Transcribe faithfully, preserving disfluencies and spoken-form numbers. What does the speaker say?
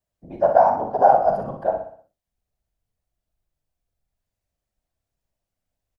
بيدافع عنه كده قام قتله الجنة.